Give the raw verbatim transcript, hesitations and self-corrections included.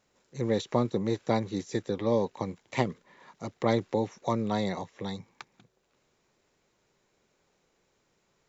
in response to Miz Tan he said the law of contempt applies both online and offline